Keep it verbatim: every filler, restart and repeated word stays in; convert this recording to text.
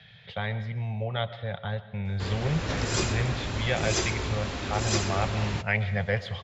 kleinen sieben Monate alten Sohn sind wir als digitale Nomaden eigentlich in der Welt zu